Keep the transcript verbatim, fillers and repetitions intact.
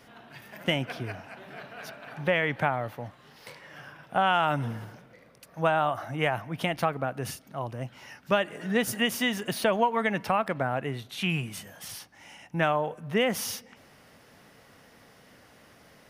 Thank you. It's very powerful. Um, well, yeah, we can't talk about this all day. But this, this is, so what we're going to talk about is Jesus. No, this